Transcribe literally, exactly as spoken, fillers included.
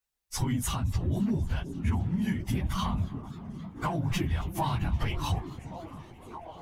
璀璨夺目的荣誉殿堂，高质量发展背后，